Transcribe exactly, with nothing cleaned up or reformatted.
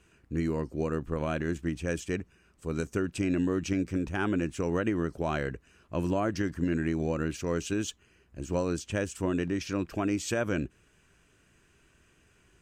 New York water providers be tested for the thirteen emerging contaminants already required of larger community water sources, as well as test for an additional twenty-seven.